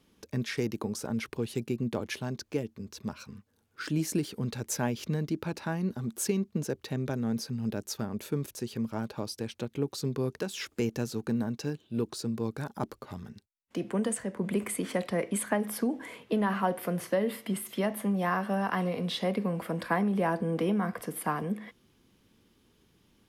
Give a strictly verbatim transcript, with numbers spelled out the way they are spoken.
Entschädigungsansprüche gegen Deutschland geltend machen. Schließlich unterzeichnen die Parteien am zehnten September neunzehnhundertzweiundfünfzig im Rathaus der Stadt Luxemburg das später sogenannte Luxemburger Abkommen. Die Bundesrepublik sicherte Israel zu, innerhalb von zwölf bis vierzehn Jahren eine Entschädigung von drei Milliarden D-Mark zu zahlen.